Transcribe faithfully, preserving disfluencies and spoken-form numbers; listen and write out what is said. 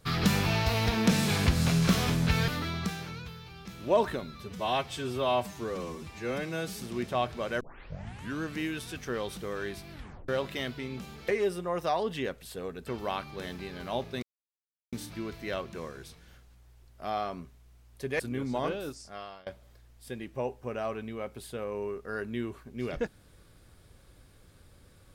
Welcome to Botches Off-Road. Join us as we talk about every your reviews to trail stories, trail camping. Today is an ornithology episode. It's a rock landing and all things to do with the outdoors. Um, today is a new yes, month. Uh, Cindy Pope put out a new episode or a new new episode.